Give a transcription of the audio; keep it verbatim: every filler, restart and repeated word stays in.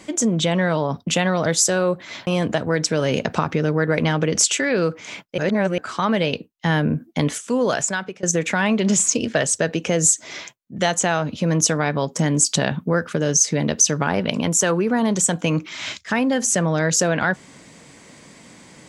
Kids in general, general are so, and that word's really a popular word right now, but it's true. They generally accommodate um, and fool us, not because they're trying to deceive us, but because that's how human survival tends to work for those who end up surviving. And so we ran into something kind of similar. So in our